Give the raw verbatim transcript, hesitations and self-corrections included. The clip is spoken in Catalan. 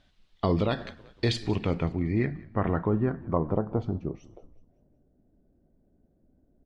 El drac és portat avui dia per la Colla del Drac de Sant Just.